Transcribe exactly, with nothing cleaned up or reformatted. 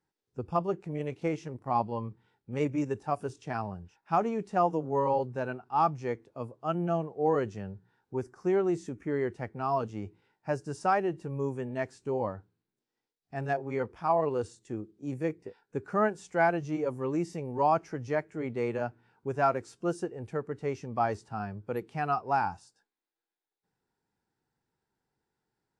The public communication problem may be the toughest challenge. How do you tell the world that an object of unknown origin with clearly superior technology has decided to move in next door, and that we are powerless to evict it? The current strategy of releasing raw trajectory data without explicit interpretation buys time, but it cannot last.